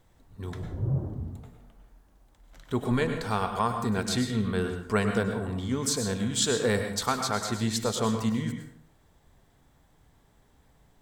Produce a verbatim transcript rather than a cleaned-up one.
nu. Dokument har bragt en artikel med Brendan O'Neills analyse af transaktivister som de nye